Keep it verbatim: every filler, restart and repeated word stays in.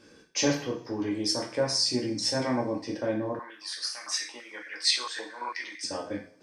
Certo è pure che i Sargassi rinserrano quantità enormi di sostanze chimiche preziose non utilizzate.